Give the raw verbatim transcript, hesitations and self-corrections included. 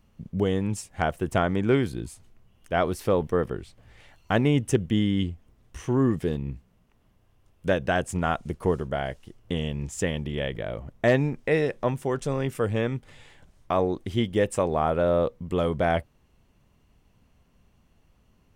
wins half the time he loses. That was Phillip Rivers. I need to be proven that that's not the quarterback in San Diego. And it, unfortunately for him, I'll, he gets a lot of blowback